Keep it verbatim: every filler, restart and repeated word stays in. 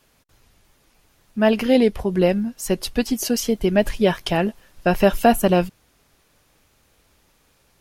Malgré les problèmes, cette petite société matriarcale va faire face à l'avenir.